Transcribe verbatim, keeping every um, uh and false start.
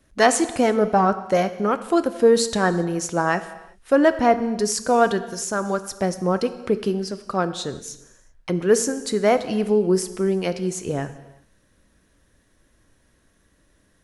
Thus it came about that, not for the first time in his life, Philip Haddon discarded the somewhat spasmodic prickings of conscience, and listened to that evil whispering at his ear.